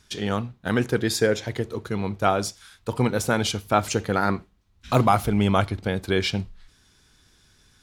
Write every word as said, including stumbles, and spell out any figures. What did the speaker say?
ايون عملت الريسيرش حكيت اوكي ممتاز تقويم الاسنان الشفاف بشكل عام أربعة بالمية ماركت بنتريشن